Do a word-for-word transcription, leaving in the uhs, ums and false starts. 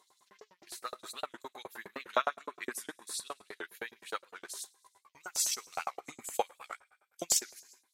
Estado Islâmico confirma em rádio execução de refém japonês. Nacional informa. Com certeza.